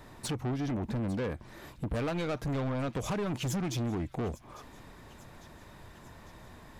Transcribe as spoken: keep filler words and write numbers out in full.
것을 보여주지 못했는데 이 벨랑게 같은 경우에는 또 화려한 기술을 지니고 있고